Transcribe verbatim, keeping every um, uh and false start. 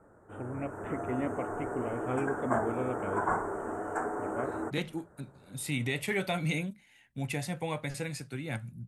Solo una pequeña partícula, es algo que me vuela la cabeza, ¿verdad? De hecho, sí, de hecho yo también muchas veces me pongo a pensar en esa teoría.